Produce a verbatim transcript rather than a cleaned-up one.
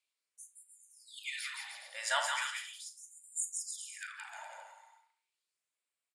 Les infos.